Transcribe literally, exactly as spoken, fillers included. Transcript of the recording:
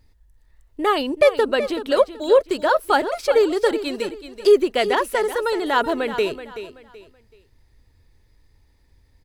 నా ఇంటద్దె బడ్జెట్లో పూర్తిగా ఫర్నిష్డ్ ఇల్లు దొరికింది. ఇది కదా సరసమైన లాభమంటే!